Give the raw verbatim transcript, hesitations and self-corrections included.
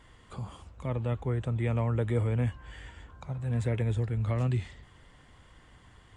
घर दा कोई तंदियां लाउन लगे हुए ने, करदे ने सैटिंग सूटिंग खालां दी।